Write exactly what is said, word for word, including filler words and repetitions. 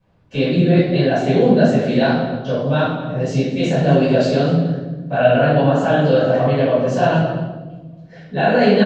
que vive en la segunda sefirá, Chokhmah, es decir, esa es la ubicación para el rango más alto de esta familia cortesana. La reina